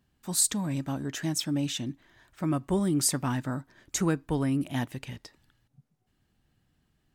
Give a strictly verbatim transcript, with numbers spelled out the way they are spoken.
Full story about your transformation from a bullying survivor to a bullying advocate.